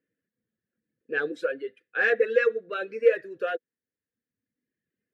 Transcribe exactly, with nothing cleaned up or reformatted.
naamusaan jechuudha. Ayatollee gubbaan gisee ati utaal